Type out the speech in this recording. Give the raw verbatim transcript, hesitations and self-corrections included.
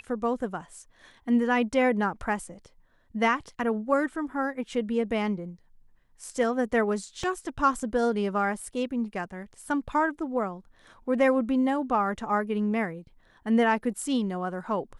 for both of us, and that I dared not press it. That, at a word from her, it should be abandoned. Still, that there was just a possibility of our escaping together to some part of the world where there would be no bar to our getting married, and that I could see no other hope.